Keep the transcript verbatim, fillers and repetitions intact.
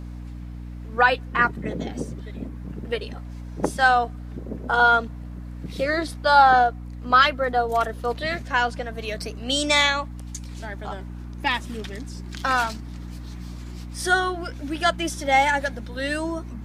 right after this video. video. So, um, here's the my Brita water filter. Kyle's gonna videotape me now. Sorry for uh, the fast movements. Um, so we got these today. I got the blue